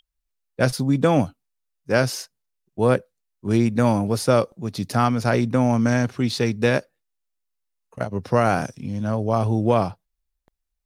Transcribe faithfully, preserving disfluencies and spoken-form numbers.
That's what we doing. That's what we doing. What's up with you, Thomas? How you doing, man? Appreciate that. Crap of pride, you know, wahoo wah.